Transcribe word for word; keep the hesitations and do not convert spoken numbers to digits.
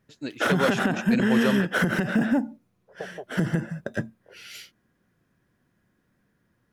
İşe başlamış benim hocam.